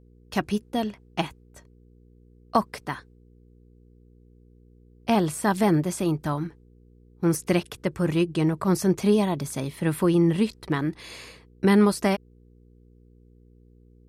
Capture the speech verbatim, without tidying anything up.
Kapitel ett. Okta. Elsa vände sig inte om. Hon sträckte på ryggen och koncentrerade sig för att få in rytmen, men måste